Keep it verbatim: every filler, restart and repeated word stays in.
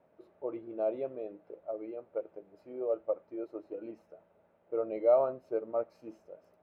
Originariamente habían pertenecido al Partido Socialista, pero negaban ser marxistas.